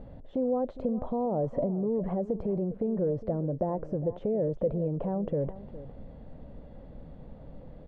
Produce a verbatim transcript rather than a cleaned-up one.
She watched him pause and move hesitating fingers down the backs of the chairs that he encountered.